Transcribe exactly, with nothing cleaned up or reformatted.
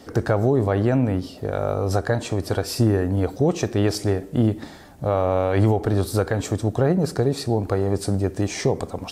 Таковой военный заканчивать Россия не хочет, и если и его придется заканчивать в Украине, скорее всего, он появится где-то еще, потому что